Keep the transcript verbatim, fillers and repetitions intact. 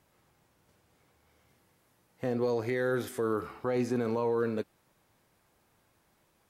Handwell here is for raising and lowering the